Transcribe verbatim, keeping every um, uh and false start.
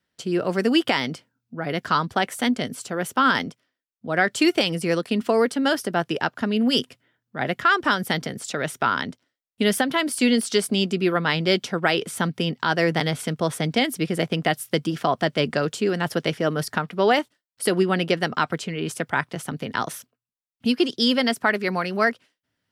to you over the weekend. Write a complex sentence to respond. What are two things you're looking forward to most about the upcoming week? Write a compound sentence to respond. You know, sometimes students just need to be reminded to write something other than a simple sentence because I think that's the default that they go to and that's what they feel most comfortable with. So we want to give them opportunities to practice something else. You could even, as part of your morning work,